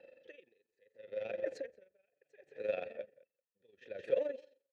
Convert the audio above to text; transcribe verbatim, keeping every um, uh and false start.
et cetera et cetera et cetera. Durchschlag für euch.